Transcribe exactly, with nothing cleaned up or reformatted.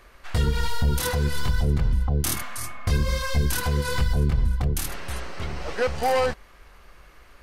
A good boy.